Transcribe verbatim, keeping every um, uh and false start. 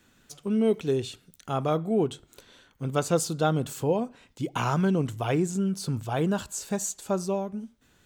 unmöglich, aber gut. Und was hast du damit vor? Die Armen und Waisen zum Weihnachtsfest versorgen?